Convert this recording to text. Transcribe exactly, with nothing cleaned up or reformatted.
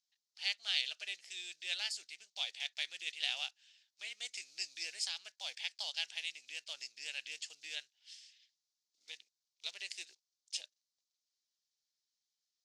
แพ็คใหม่แล้วประเด็นคือเดือนล่าสุดที่เพิ่งปล่อยแพ็คไปเมื่อเดือนที่แล้วอะไม่ไม่ถึงหนึ่งเดือนด้วยซ้ำมันปล่อยแพ็คต่อกันภายในหนึ่งเดือนต่อหนึ่งเดือนอะเดือนชนเดือนเป็นแล้วประเด็นคือ